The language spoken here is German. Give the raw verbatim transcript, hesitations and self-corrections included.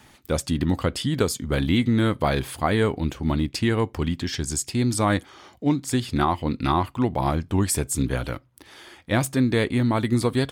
dass die Demokratie das überlegene, weil freie und humanitäre politische System sei und sich nach und nach global durchsetzen werde. Erst in der ehemaligen Sowjetunion